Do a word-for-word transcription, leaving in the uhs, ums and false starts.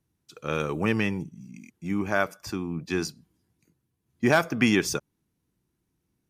uh, women, you have to just, you have to be yourself.